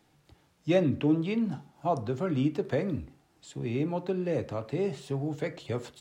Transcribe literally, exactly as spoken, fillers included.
Jentungen hadde for lite penger, så jeg måtte lete til så hun fikk kjøpt